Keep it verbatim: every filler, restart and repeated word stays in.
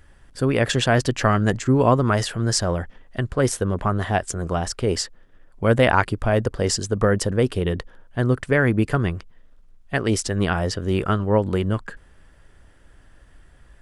So he exercised a charm that drew all the mice from the cellar and placed them upon the hats in the glass case, where they occupied the places the birds had vacated and looked very becoming, at least in the eyes of the unworldly Knook.